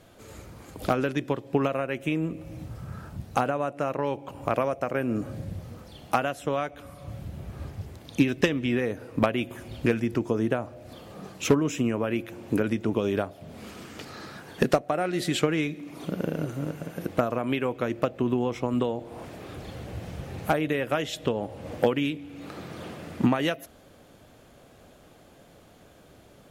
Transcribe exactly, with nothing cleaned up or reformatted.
Alderdi Popularrarekin arabatarrok, arabatarren arazoak irten bide barik geldituko dira, soluzio barik geldituko dira. Eta paralisis hori, eta Ramirok aipatu du oso ondo, aire gaizto hori maiatz